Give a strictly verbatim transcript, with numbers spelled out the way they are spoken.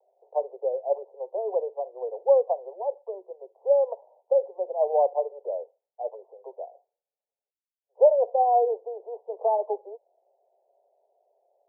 part of your day every single day, whether it's on your way to work, on your lunch break, in the gym. Thank you for making L O R part of your day every single day. Joining us now is the Houston Chronicle beat